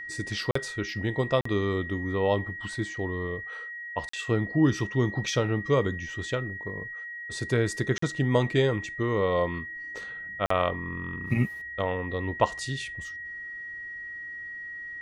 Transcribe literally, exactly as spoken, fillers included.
C'était chouette, je suis bien content de, de vous avoir un peu poussé sur le... partir sur un coup, et surtout un coup qui change un peu avec du social. Donc, euh, c'était, c'était quelque chose qui me manquait un petit peu euh, euh, mmh. dans, dans nos parties. Parce que